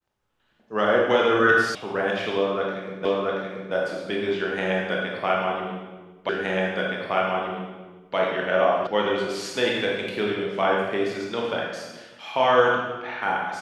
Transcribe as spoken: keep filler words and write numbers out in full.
right? Whether it's tarantula that can, that can that's as big as your hand that can climb on you and bite your hand that can climb on you and bite your head off, or there's a snake that can kill you in five paces. No thanks. Hard pass.